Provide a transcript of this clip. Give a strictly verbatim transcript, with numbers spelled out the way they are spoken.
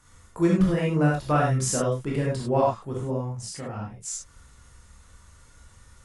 Gwynplaine, left by himself, began to walk with long strides.